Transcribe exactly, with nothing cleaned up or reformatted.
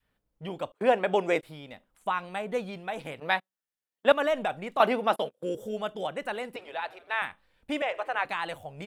อยู่กับเพื่อนไหมบนเวทีเนี่ยฟังไหมได้ยินไหมเห็นไหมแล้วมาเล่นแบบนี้ตอนที่คุณมาส่งครูครูมาตรวจได้จะเล่นจริงอยู่แล้วอาทิตย์หน้าพี่ไม่เห็นพัฒนาการเลยของนิ